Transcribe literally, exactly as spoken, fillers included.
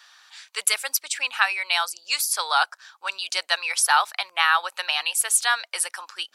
The difference between how your nails used to look when you did them yourself and now with the Mani system is a complete